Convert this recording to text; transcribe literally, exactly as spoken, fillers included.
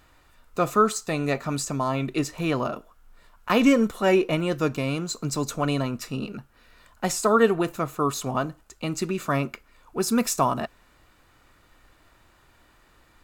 The first thing that comes to mind is Halo. I didn't play any of the games until twenty nineteen. I started with the first one, and to be frank, was mixed on it.